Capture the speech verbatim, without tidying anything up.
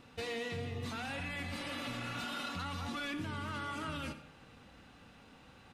हर